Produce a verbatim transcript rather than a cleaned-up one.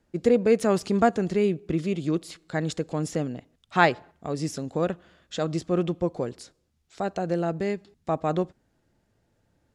Trei băieți au schimbat între ei priviri iuți ca niște consemne. Hai, au zis în cor și au dispărut după colț. Fata de la B, Papadop,